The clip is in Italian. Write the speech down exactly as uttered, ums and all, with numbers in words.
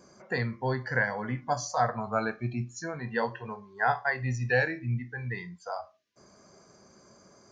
Nel frattempo i creoli passarono dalle petizioni di autonomia ai desideri di indipendenza.